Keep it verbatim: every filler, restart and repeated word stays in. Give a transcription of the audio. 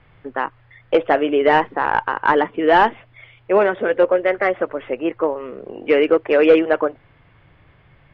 da estabilidad a, a, a la ciudad. Y bueno, sobre todo contenta de eso, por seguir con, yo digo que hoy hay una